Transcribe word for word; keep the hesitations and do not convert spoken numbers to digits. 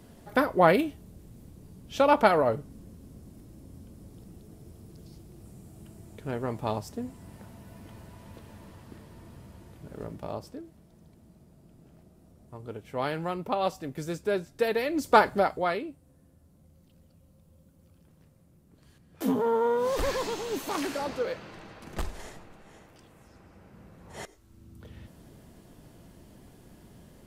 That way? Shut up, Arrow. Can I run past him? Can I run past him? I'm going to try and run past him because there's, there's dead ends back that way. Fuck, I can't do it.